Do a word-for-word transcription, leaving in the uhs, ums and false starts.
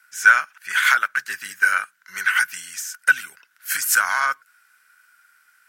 في حلقة جديدة من حديث اليوم في الساعات